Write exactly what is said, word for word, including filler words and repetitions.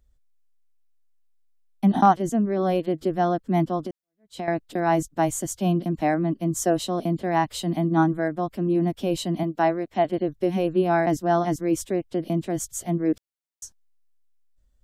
An autism-related developmental disorder characterized by sustained impairment in social interaction and nonverbal communication and by repetitive behavior as well as restricted interests and routines.